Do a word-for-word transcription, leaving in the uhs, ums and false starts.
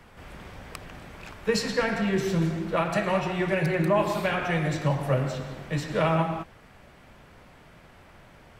This is going to use some uh, technology you're going to hear lots about during this conference. It's, uh,